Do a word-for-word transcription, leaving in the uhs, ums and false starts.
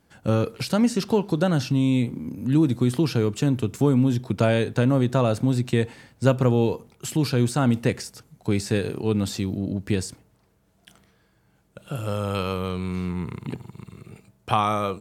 Šta misliš koliko današnji ljudi koji slušaju općenito tvoju muziku, taj, taj novi talas muzike, zapravo slušaju sami tekst koji se odnosi u, u pjesmi? Um, pa